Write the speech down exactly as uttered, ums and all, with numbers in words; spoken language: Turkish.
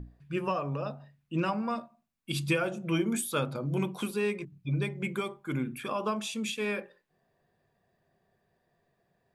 bir varlığa inanma ihtiyacı duymuş zaten. Bunu kuzeye gittiğinde bir gök gürültüyor. Adam şimşeğe